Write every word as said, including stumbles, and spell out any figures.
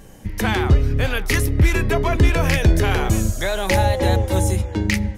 And I just beat it up, I need a hand towel. Girl, don't hide that pussy.